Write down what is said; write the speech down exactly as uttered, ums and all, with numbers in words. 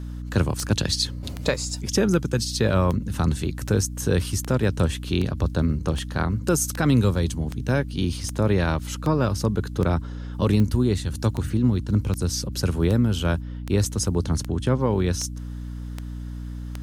Karwowska, cześć. Cześć. Chciałem zapytać cię o fanfic. To jest historia Tośki, a potem Tośka. To jest coming of age movie, tak? I historia w szkole osoby, która orientuje się w toku filmu i ten proces obserwujemy, że jest osobą transpłciową, jest